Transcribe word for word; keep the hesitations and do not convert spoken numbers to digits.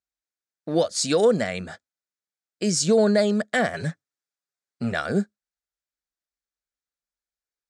What's your name? Is your name Anne? No.